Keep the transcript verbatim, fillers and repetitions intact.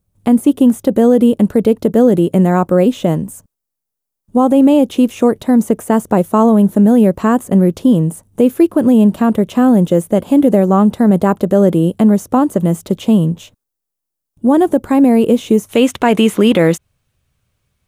and seeking stability and predictability in their operations. While they may achieve short-term success by following familiar paths and routines, they frequently encounter challenges that hinder their long-term adaptability and responsiveness to change. One of the primary issues faced by these leaders